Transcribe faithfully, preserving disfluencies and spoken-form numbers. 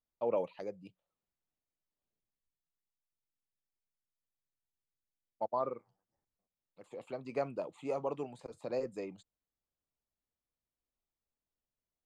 الثوره والحاجات دي. ممر. في الافلام دي جامده، وفيها برضو المسلسلات زي